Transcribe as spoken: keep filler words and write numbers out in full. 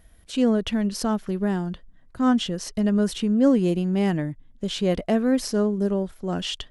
Sheila turned softly round, conscious in a most humiliating manner that she had ever so little flushed.